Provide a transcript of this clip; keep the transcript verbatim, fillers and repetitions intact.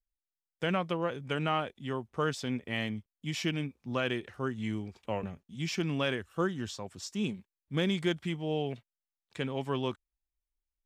they're not the right, they're not your person, and you shouldn't let it hurt you. Or no, you shouldn't let it hurt your self-esteem. Many good people can overlook